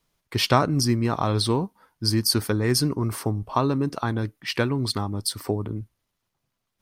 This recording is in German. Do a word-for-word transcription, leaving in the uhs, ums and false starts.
Gestatten Sie mir also, sie zu verlesen und vom Parlament eine Stellungnahme zu fordern.